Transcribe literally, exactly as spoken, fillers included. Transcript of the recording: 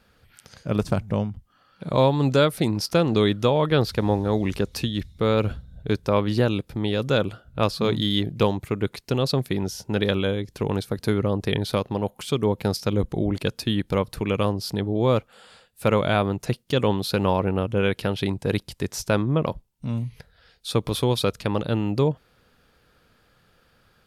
Eller tvärtom. Ja, men där finns det ändå idag ganska många olika typer utav hjälpmedel. Alltså mm. i de produkterna som finns när det gäller elektronisk fakturahantering, så att man också då kan ställa upp olika typer av toleransnivåer för att även täcka de scenarierna där det kanske inte riktigt stämmer då. Mm. Så på så sätt kan man ändå